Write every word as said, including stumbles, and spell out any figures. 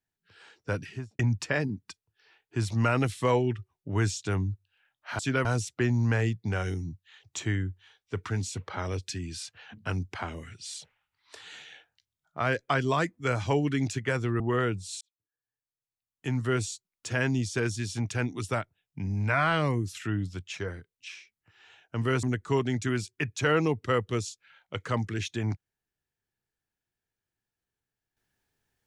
that his intent, his manifold wisdom has been made known to the principalities and powers. I, I like the holding together of words. In verse ten, he says his intent was that now through the church. And verse one, according to his eternal purpose accomplished in